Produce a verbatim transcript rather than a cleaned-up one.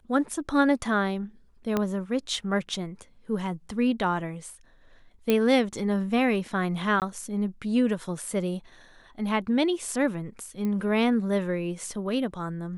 Once upon a time, there was a rich merchant who had three daughters. They lived in a very fine house in a beautiful city, and had many servants in grand liveries to wait upon them.